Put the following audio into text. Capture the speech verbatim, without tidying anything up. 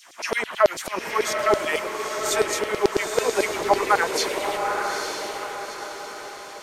Between coats on voice coding, since we will be building on that.